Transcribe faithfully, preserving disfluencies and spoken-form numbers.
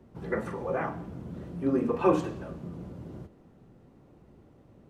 They're going to throw it out. You leave a Post-it note.